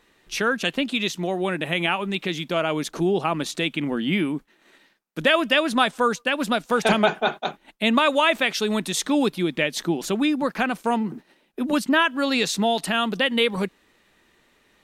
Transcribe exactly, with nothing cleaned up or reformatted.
church. I think you just more wanted to hang out with me because you thought I was cool. How mistaken were you? But that was that was my first that was my first time. I, and my wife actually went to school with you at that school. So we were kind of from, it was not really a small town, but that neighborhood.